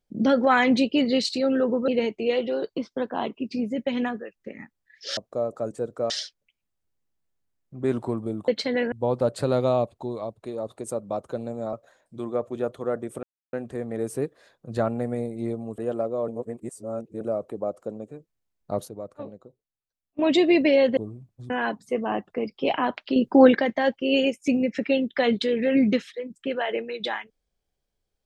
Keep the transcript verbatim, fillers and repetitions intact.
भगवान जी की दृष्टि उन लोगों पर रहती है जो इस प्रकार की चीजें पहना करते हैं। आपका कल्चर का बिल्कुल बिल्कुल अच्छा लगा। बहुत अच्छा लगा आपको, आपके आपके साथ बात करने में। आप दुर्गा पूजा थोड़ा डिफरेंट है मेरे से जानने में, ये मुझे लगा। और इस दिला आपके बात करने के आपसे बात करने को मुझे भी बेहद बिल्कुल। आपसे बात करके आपकी कोलकाता के सिग्निफिकेंट कल्चरल डिफरेंस के बारे में जान